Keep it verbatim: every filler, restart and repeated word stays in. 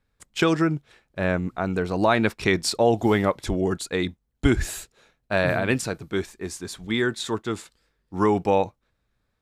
children, um, and there's a line of kids all going up towards a booth, uh, mm. and inside the booth is this weird sort of robot